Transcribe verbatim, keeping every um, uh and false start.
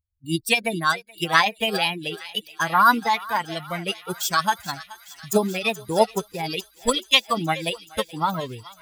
ਗੀਚੇ ਦੇ ਨਾਲ ਕਿਰਾਏ ਤੇ ਲੈਣ ਲਈ ਇੱਕ ਆਰਾਮਦਾਇਕ ਘਰ ਲੱਭਣ ਲਈ ਉਤਸ਼ਾਹਤ ਹਾਂ ਜੋ ਮੇਰੇ ਦੋ ਕੁੱਤਿਆਂ ਲਈ ਖੁੱਲ੍ਹ ਕੇ ਘੁੰਮਣ ਲਈ ਢੁਕਵਾਂ ਹੋਵੇ।